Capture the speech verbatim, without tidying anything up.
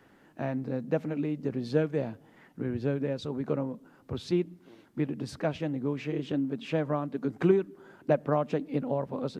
And uh, definitely the reserve there, the reserve there. So we're going to proceed with the discussion, negotiation with Chevron to conclude that project in order for us